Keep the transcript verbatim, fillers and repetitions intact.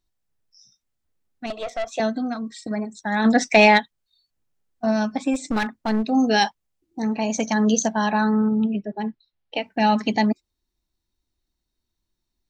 media sosial tuh nggak sebanyak sekarang. Terus kayak uh, apa sih, smartphone tuh nggak yang kayak secanggih sekarang gitu kan. Kayak kalau kita mis-